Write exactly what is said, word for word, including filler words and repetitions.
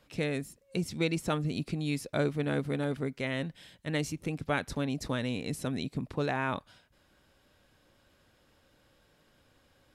because it's really something you can use over and over and over again. And as you think about twenty twenty, it's something you can pull out